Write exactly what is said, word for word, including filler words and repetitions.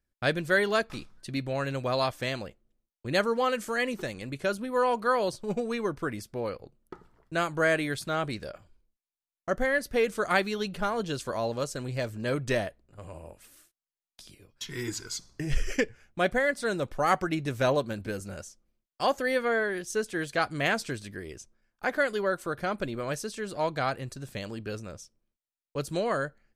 I've been very lucky to be born in a well-off family. We never wanted for anything, and because we were all girls, we were pretty spoiled. Not bratty or snobby, though. Our parents paid for Ivy League colleges for all of us, and we have no debt. Oh, f*** you. Jesus. My parents are in the property development business. All three of our sisters got master's degrees. I currently work for a company, but my sisters all got into the family business. What's more,